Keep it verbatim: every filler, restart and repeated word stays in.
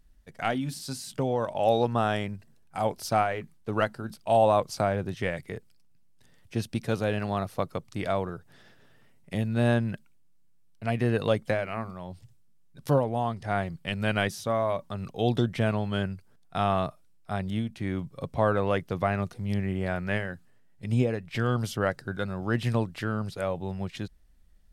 Like, I used to store all of mine outside, the records all outside of the jacket, just because I didn't want to fuck up the outer. And then, and I did it like that, I don't know, for a long time. And then I saw an older gentleman uh, on YouTube, a part of like the vinyl community on there, and he had a Germs record, an original Germs album, which is